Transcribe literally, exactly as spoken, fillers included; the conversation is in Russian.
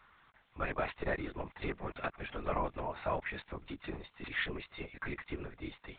Борьба с терроризмом требует от международного сообщества бдительности, решимости и коллективных действий.